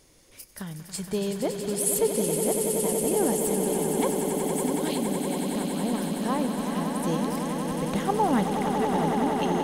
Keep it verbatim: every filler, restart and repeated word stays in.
කංචදේව කුස්සදේව ලැබිය වසන යන සමහිමයන් තමයි ලංකා ඉතිහාසයේ අපිට හමුවන්නේ.